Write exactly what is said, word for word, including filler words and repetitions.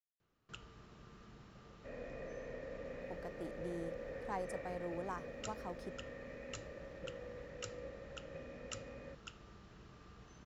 ปกติดีใครจะไปรู้ล่ะว่าเขาคิด